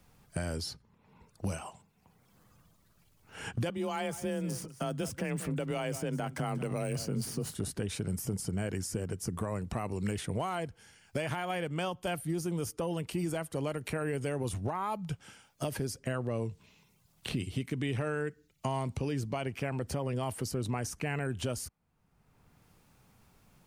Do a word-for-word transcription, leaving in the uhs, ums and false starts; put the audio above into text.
as well. W I S N's, uh, this came from W I S N dot com, W I S N's sister station in Cincinnati said it's a growing problem nationwide. They highlighted mail theft using the stolen keys after a letter carrier there was robbed of his Arrow key. He could be heard on police body camera telling officers, "My scanner just